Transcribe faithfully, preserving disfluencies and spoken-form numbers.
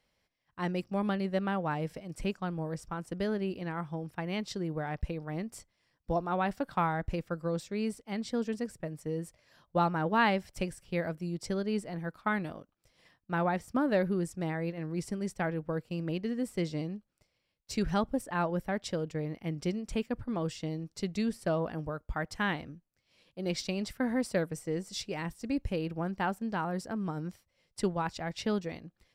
I make more money than my wife and take on more responsibility in our home financially, where I pay rent, bought my wife a car, pay for groceries and children's expenses, while my wife takes care of the utilities and her car note. My wife's mother, who is married and recently started working, made a decision to help us out with our children and didn't take a promotion to do so and work part-time. In exchange for her services, she asked to be paid one thousand dollars a month to watch our children.